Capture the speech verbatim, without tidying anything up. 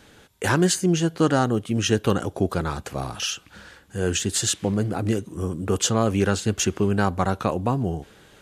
Já myslím, že to dáno tím, že je to neokoukaná tvář. Vždyť si vzpomeň, a mě docela výrazně připomíná Baracka Obamu.